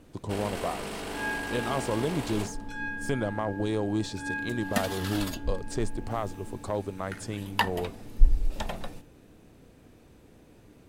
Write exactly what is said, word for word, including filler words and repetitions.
the coronavirus. And also, let me just send out my well wishes to anybody who uh, tested positive for COVID nineteen or